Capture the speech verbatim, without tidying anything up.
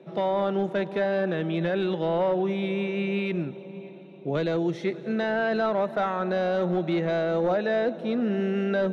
الشيطان فكان من الغاوين ولو شئنا لرفعناه بها ولكنه